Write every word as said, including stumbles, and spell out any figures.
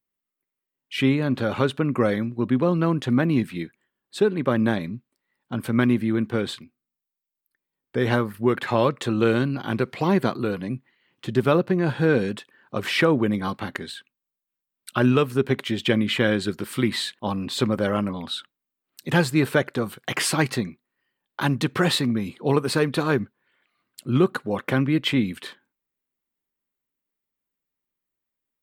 She and her husband Graham will be well known to many of you, certainly by name, and for many of you in person. They have worked hard to learn and apply that learning to developing a herd of show-winning alpacas. I love the pictures Jenny shares of the fleece on some of their animals. It has the effect of exciting and depressing me all at the same time. Look what can be achieved.